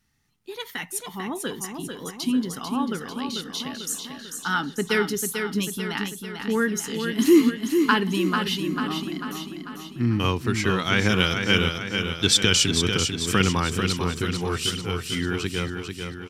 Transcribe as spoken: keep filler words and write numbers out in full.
It affects, it affects all those all people. Those it changes all, all the relationships. relationships. Um, but they're just, um, but they're just making, that, making that poor decision out of the emotion moment. Mm. Oh, for sure. Oh, for I, had sure. A, I had a, had a discussion, discussion with a friend of mine, friend of mine, through divorce years ago.